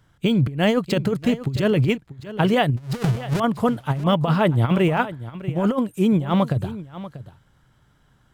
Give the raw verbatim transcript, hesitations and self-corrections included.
ᱤᱧ ᱵᱤᱱᱟᱭᱚᱠ ᱪᱚᱛᱩᱨᱛᱷᱤ ᱯᱩᱡᱟᱹ ᱞᱟᱹᱜᱤᱫ ᱟᱞᱮᱭᱟᱜ ᱱᱤᱡᱮᱨ ᱠᱷᱚᱱ ᱟᱭᱢᱟ ᱵᱟᱦᱟ ᱧᱟᱢ ᱨᱮᱭᱟᱜ ᱢᱚᱞᱚᱝ ᱤᱧ ᱧᱟᱢ ᱟᱠᱟᱫᱟ ᱾